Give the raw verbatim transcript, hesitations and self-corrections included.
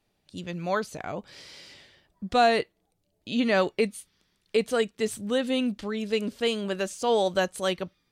even more so. But, you know, it's it's like this living, breathing thing with a soul that's like a